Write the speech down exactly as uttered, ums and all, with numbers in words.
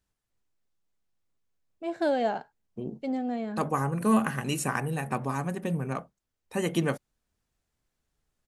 ไม่เคยอ่ะโอ้เป็นยังไงอ่ะตับหวานมันก็อาหารอีสานนี่แหละตับหวานมันจะเป็นเหมือนแบบถ้าอยากกินแบบ